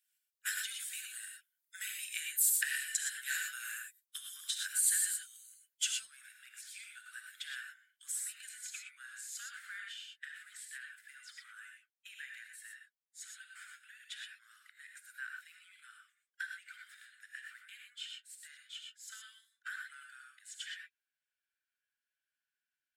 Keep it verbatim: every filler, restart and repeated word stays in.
Did you feel it? Me, it's Santa Gallagher. Launch that cell. Jewelry that makes you look like a gem. Or sneakers and streetwear so fresh, every step feels prime. eBay gets it. So look for a blue check mark next to that thing you love. And be confident that every inch, stitch, sole, and logo is checked.